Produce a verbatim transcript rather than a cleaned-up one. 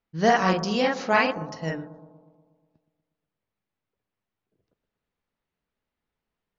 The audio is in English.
The idea frightened him.